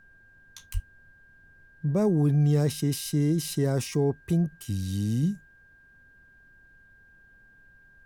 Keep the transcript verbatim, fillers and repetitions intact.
Báwo ni a ṣe ṣe ṣe aṣọ píǹkì yìí?